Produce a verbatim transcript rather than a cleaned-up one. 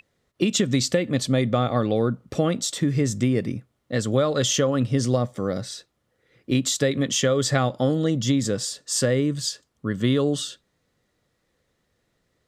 Each of these statements made by our Lord points to His deity, as well as showing His love for us. Each statement shows how only Jesus saves, reveals,